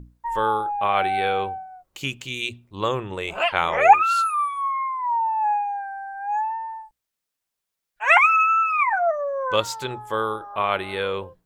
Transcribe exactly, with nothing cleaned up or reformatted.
Fur Audio, Kiki Lonely Howls. Bustin' Fur Audio,